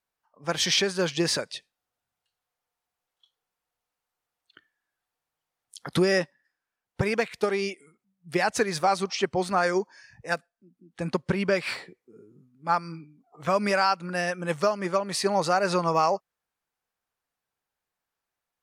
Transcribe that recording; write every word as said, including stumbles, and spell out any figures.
verše šesť až desať. A tu je príbeh, ktorý viacerí z vás určite poznajú. Ja tento príbeh mám veľmi rád, mne, mne veľmi, veľmi silno zarezonoval.